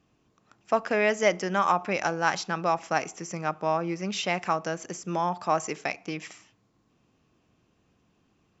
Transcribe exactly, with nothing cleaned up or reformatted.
for carriers that do not operate a large number of flights to Singapore using share counters is more cost effective